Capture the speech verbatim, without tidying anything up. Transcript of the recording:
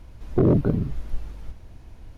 Bogen.